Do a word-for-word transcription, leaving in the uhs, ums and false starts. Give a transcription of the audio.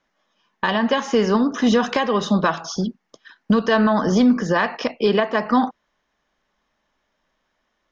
À l'intersaison, plusieurs cadres sont partis, notamment Zimczak et l'attaquant